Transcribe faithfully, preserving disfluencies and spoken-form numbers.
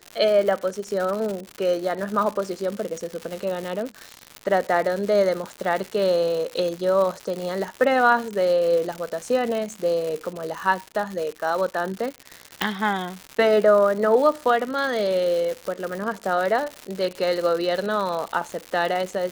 eh, la oposición, que ya no es más oposición porque se supone que ganaron, trataron de demostrar que ellos tenían las pruebas de las votaciones, de como las actas de cada votante, Ajá. pero no hubo forma de, por lo menos hasta ahora, de que el gobierno aceptara esa